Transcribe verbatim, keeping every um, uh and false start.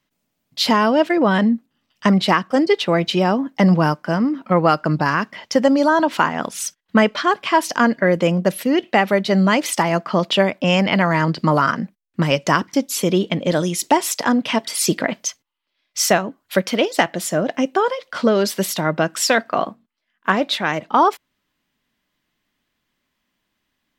Ciao, everyone. I'm Jacqueline DiGiorgio, and welcome, or welcome back, to the Milano Files, my podcast unearthing the food, beverage, and lifestyle culture in and around Milan, my adopted city and Italy's best unkept secret. So, for today's episode, I thought I'd close the Starbucks circle. I tried all